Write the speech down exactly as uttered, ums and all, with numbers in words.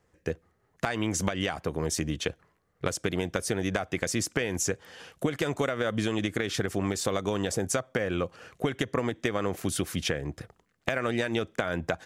Timing sbagliato, come si dice. La sperimentazione didattica si spense, quel che ancora aveva bisogno di crescere fu messo alla gogna senza appello, quel che prometteva non fu sufficiente. Erano gli anni Ottanta